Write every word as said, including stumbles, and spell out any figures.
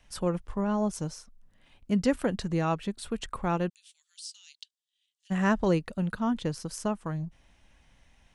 sort of paralysis, indifferent to the objects which crowded before her sight, and happily unconscious of suffering.